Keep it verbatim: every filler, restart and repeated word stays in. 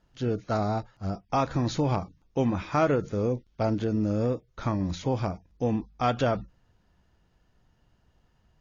这打啊阿康说哈，我们哈尔的班着呢康说哈，我们阿扎。